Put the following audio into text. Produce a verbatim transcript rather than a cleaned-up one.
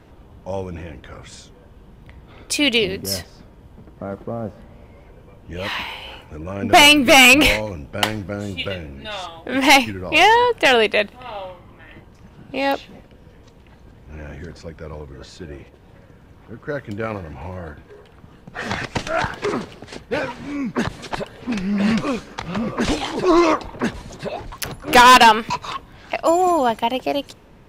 All in handcuffs. Two dudes. Yes. Fireflies. Yep. They lined bang, up. Bang bang. And bang bang she bang. Did, no. Bang. Yeah, totally did. Oh man. Yep. Yeah, I hear it's like that all over the city. They're cracking down on them hard. Got him. Oh, I gotta get a